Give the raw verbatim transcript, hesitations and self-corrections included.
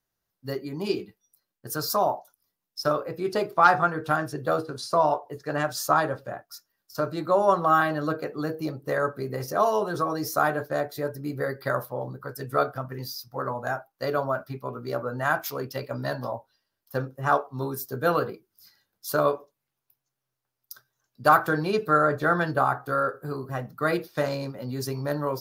that you need. It's a salt. So if you take five hundred times the dose of salt, it's going to have side effects. So if you go online and look at lithium therapy, they say, oh, there's all these side effects. You have to be very careful. And of course, the drug companies support all that. They don't want people to be able to naturally take a mineral to help mood stability. So Doctor Nieper, a German doctor who had great fame in using minerals